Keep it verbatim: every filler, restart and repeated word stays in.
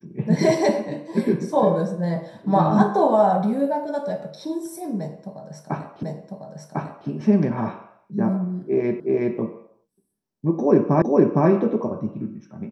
そうですね。まあ、うん、あとは留学だとやっぱ金銭面とかですかね。面とかですかね。あ、金銭面は、じゃあ、うん、えー、えーと、向こうでバイ、向こうでバイトとかはできるんですかね。